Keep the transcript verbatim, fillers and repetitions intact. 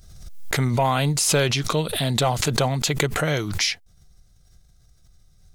Combined surgical and orthodontic approach.